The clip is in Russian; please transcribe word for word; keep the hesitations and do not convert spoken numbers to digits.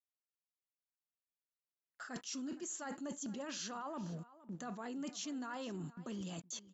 хочу написать на тебя жалобу давай начинаем блять